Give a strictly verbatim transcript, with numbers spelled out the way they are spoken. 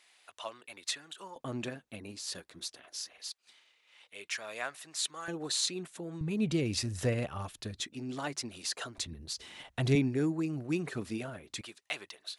upon any terms or under any circumstances. A triumphant smile was seen for many days thereafter to enlighten his countenance, and a knowing wink of the eye to give evidence